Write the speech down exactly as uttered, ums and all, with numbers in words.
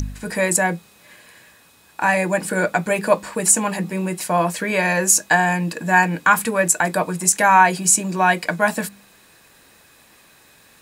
because I I went through a breakup with someone I'd been with for three years, and then afterwards I got with this guy who seemed like a breath of